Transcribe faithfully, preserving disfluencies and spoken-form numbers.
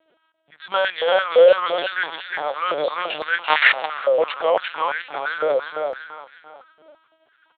Nicméně, počkat, počkat,